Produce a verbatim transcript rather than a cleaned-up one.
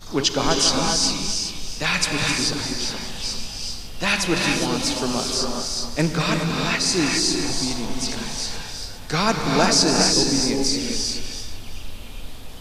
which God sees, that's what he desires. That's what he wants from us. And God blesses obedience, guys. God blesses obedience.